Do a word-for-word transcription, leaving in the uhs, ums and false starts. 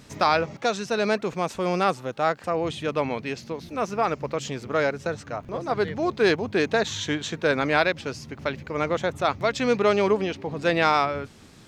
Stal. Każdy z elementów ma swoją nazwę, tak? Całość wiadomo, jest to nazywane potocznie zbroja rycerska. No nawet buty, buty też szyte na miarę przez wykwalifikowanego szewca. Walczymy bronią również pochodzenia